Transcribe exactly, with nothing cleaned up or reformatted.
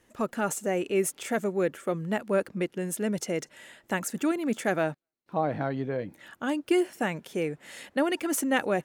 Podcast today is Trevor Wood from Network Midlands Limited. Thanks for joining me, Trevor. Hi, how are you doing? I'm good, thank you. Now, when it comes to networking,